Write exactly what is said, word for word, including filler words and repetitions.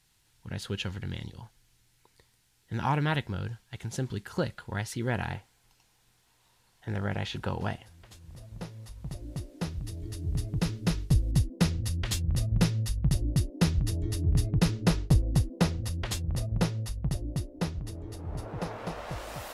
when I switch over to manual. In the automatic mode, I can simply click where I see red eye, and the red eye should go away.